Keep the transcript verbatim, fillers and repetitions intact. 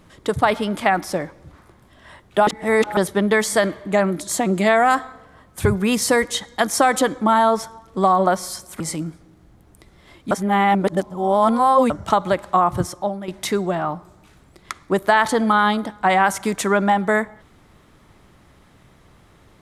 to fighting cancer. Doctor Jasbinder Sanghera through research, and Sergeant Miles Lawless through public office only too well. With that in mind, I ask you to remember